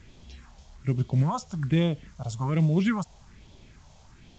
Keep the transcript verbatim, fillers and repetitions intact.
rubriku Most gde razgovaramo uživo